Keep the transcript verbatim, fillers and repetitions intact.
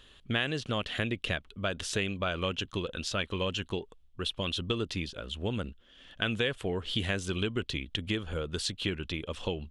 Man is not handicapped by the same biological and psychological responsibilities as woman, and therefore he has the liberty to give her the security of home